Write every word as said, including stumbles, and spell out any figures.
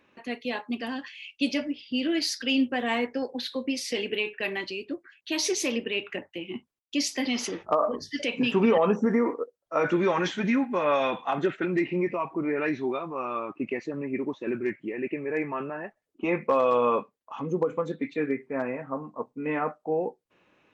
था कि आपने कहा कि जब हीरो स्क्रीन पर आए तो उसको भी सेलिब्रेट करना चाहिए, तो कैसे सेलिब्रेट करते हैं, किस तरह से? Technique? To be honest with you to be honest with you आप जब फिल्म देखेंगे तो आपको रियलाइज होगा uh, कि कैसे हमने हीरो को सेलिब्रेट किया है। लेकिन मेरा ये मानना है कि uh, हम जो बचपन से पिक्चर देखते आए हैं, हम अपने आप को